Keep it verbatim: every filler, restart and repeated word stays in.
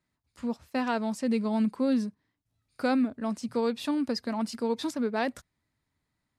pour faire avancer des grandes causes comme l'anticorruption, parce que l'anticorruption, ça peut paraître